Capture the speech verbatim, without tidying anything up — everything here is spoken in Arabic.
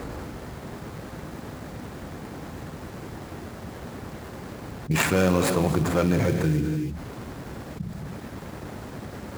مش فاهم يا اسطى، ممكن تفهمني الحتة دي؟